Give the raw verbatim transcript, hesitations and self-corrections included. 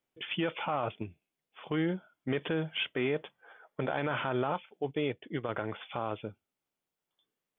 vier Phasen: Früh-, Mittel-, Spät- und eine Halaf-Obed-Übergangsphase.